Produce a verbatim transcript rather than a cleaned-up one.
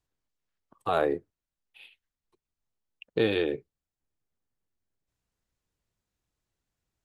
はい。ええ、